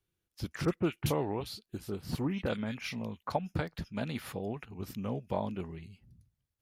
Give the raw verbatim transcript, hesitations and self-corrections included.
The triple torus is a three-dimensional compact manifold with no boundary.